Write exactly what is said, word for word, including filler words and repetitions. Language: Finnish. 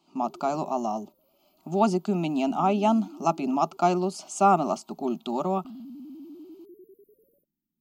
matkailualalla. Vuosikymmenien ajan Lapin matkailus saamelaista kulttuuria